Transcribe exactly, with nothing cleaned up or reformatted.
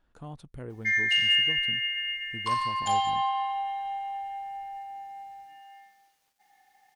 Carter, periwinkles, and forgotten, he went off idly.